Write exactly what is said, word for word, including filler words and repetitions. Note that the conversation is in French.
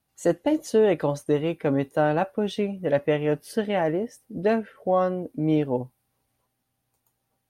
Cette peinture est considérée comme étant l'apogée de la période surréaliste de Joan Miró.